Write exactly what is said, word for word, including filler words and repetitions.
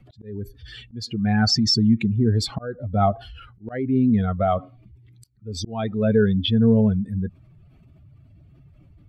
today with Mister Massey, so you can hear his heart about writing and about the Zweig letter in general and, and the